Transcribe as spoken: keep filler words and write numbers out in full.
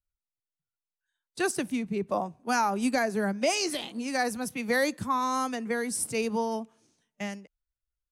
Just a few people. Wow, you guys are amazing. You guys must be very calm and very stable. And